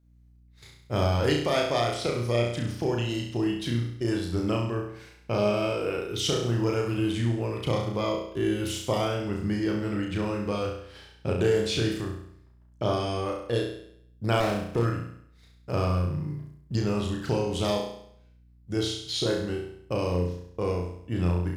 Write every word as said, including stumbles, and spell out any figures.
Uh, eight five five, seven five two, four eight four two is the number. Uh, certainly whatever it is you want to talk about is fine with me. I'm going to be joined by uh, Dan Schaefer uh, at nine thirty. Um, you know, as we close out this segment of, of you know, the